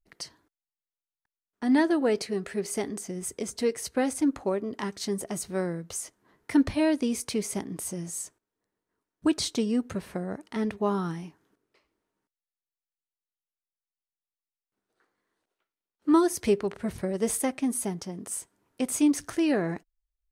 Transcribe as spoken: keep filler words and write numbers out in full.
Another way to improve sentences is to express important actions as verbs. Compare these two sentences. Which do you prefer and why? Most people prefer the second sentence. It seems clearer